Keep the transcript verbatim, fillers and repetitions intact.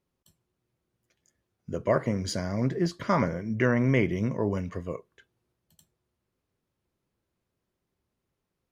The barking sound is common during mating or when provoked.